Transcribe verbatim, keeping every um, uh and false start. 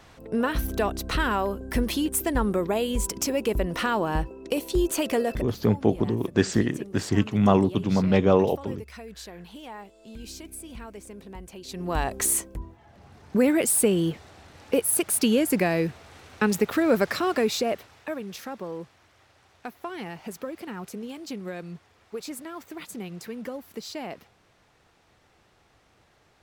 Math.pow computes the number raised to a given power. If you take a look at Gostei um pouco do, desse, desse ritmo maluco de uma megalópole. We're at sea. It's sixty years ago, and the crew of a cargo ship are in trouble. A fire has broken out in the engine room, which is now threatening to engulf the ship.